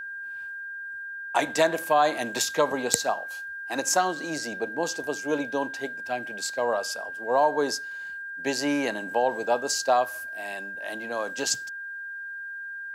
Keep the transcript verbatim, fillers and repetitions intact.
Identify and discover yourself. And it sounds easy, but most of us really don't take the time to discover ourselves. We're always busy and involved with other stuff, and, and you know, just